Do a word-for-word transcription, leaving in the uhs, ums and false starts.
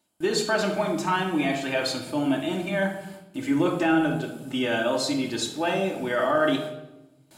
This present point in time, we actually have some filament in here. If you look down at the uh, L C D display, we are already